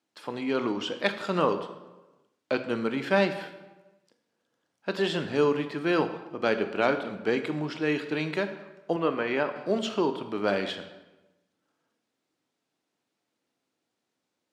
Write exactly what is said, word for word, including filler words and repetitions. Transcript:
van de jaloerse echtgenoot uit nummer vijf. Het is een heel ritueel waarbij de bruid een beker moest leegdrinken om daarmee haar onschuld te bewijzen.